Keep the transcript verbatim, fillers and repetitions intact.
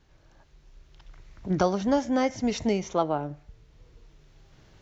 должна знать смешные слова